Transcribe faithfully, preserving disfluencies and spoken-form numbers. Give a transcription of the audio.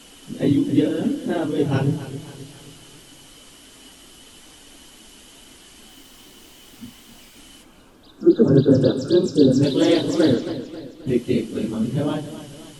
อายุเยอะถ้าไม่ทันรู้สึกมันจะเป็นแบบเครื่องเตือนแรกๆตั้งแต่เด็กๆเลยมั้งใช่ไหม